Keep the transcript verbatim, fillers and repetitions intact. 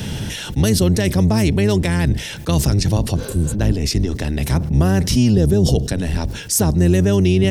ไม่สนใจคำใบ้ไม่ต้องการก็ฟังเฉพาะพอดคูได้เลยเช่นเดียวกันนะครับมาที่เลเวลหกกันนะครับศัพท์ในเลเวลนี้เนี่ย